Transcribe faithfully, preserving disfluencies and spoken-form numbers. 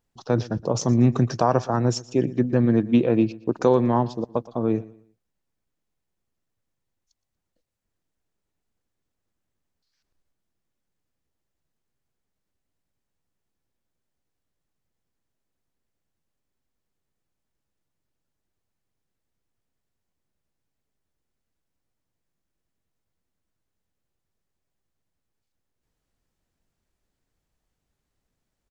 مختلفة. أنت أصلا ممكن تتعرف على ناس كتير جدا من البيئة دي وتكون معاهم صداقات قوية.